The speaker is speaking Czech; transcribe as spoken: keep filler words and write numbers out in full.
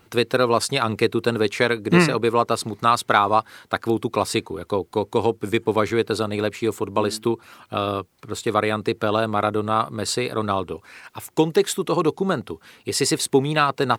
Twitter vlastně anketu ten večer, kdy hmm. se objevila ta smutná zpráva, takovou tu klasiku, jako ko, koho vy považujete za nejlepšího fotbalistu, hmm. uh, prostě varianty Pelé, Maradona, Messi, Ronaldo. A v kontextu toho dokumentu, jestli si vzpomínáte na